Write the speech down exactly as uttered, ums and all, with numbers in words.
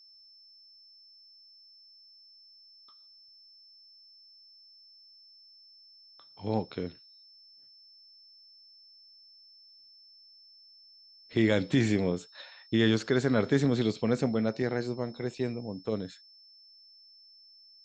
Oh, ok. Gigantísimos. Y ellos crecen hartísimos. Si los pones en buena tierra, ellos van creciendo montones.